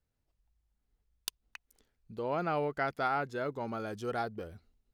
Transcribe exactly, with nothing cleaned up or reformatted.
Dɔwɔnawo katã adze egɔme le Dzoragbe.